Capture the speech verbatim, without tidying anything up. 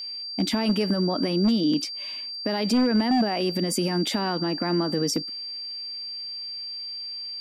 and try and give them what they need. But I do remember, even as a young child, my grandmother was a